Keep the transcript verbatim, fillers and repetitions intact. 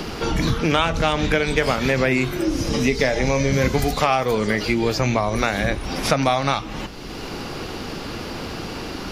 ना काम करने के बहाने भाई ये कह रही मम्मी मेरे को बुखार होने की वो संभावना है, संभावना